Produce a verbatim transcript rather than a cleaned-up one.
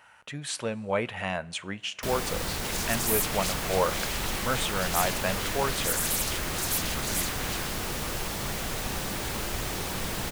Two slim white hands reached towards us, and with one accord, Mercer and I bent towards her.